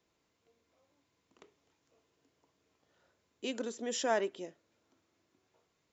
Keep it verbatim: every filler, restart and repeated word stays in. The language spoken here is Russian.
игры смешарики